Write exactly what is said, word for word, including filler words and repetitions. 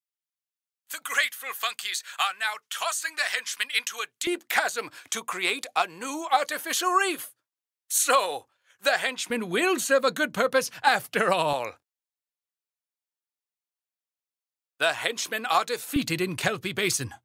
The Grateful Funkies are now tossing the henchmen into a deep chasm to create a new artificial reef. So, the henchmen will serve a good purpose after all. The henchmen are defeated in Kelpie Basin.